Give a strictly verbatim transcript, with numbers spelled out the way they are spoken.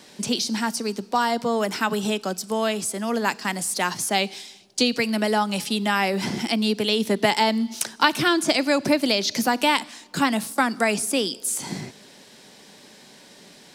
and teach them how to read the Bible and how we hear God's voice and all of that kind of stuff. So do bring them along if you know a new believer. But um, I count it a real privilege because I get kind of front row seats